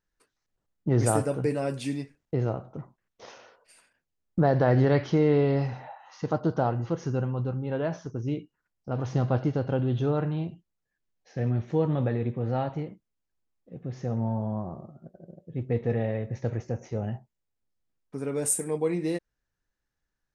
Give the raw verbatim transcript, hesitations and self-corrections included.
queste Esatto, dabbenaggini. esatto. Beh, dai, direi che si è fatto tardi, forse dovremmo dormire adesso, così la prossima partita tra due giorni saremo in forma, belli riposati e possiamo eh, ripetere questa prestazione. Potrebbe essere una buona idea.